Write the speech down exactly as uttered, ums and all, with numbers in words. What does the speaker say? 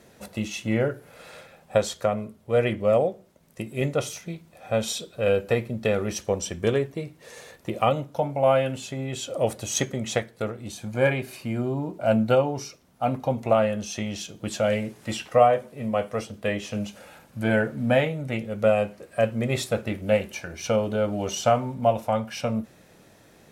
this year has gone very well. The industry has uh, taken their responsibility. The uncompliances of the shipping sector is very few, and those uncompliances, which I described in my presentations, were mainly about administrative nature. So there was some malfunction.